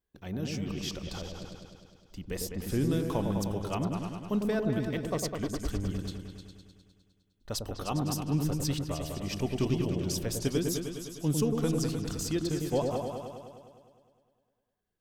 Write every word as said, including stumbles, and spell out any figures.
einer Jury statthalten. Die besten Filme kommen ins Programm und werden mit etwas Glück prämiert. Das Programm ist unverzichtbar für die Strukturierung des Festivals und so können sich Interessierte vorab